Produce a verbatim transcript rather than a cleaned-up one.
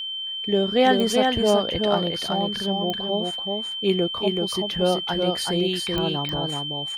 Le réalisateur est Alexandre Mokov et le compositeur Alexei Kharlamov.